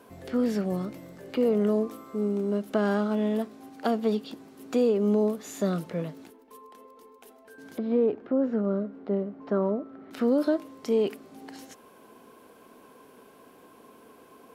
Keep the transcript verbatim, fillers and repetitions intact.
besoin que l'on me parle avec des mots simples. J'ai besoin de temps pour des